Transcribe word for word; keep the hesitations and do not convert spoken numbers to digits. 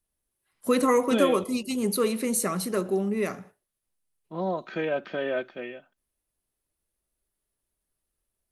回头回头我对，可以给你做一份详细的攻略。哦，可以啊，可以啊，可以啊。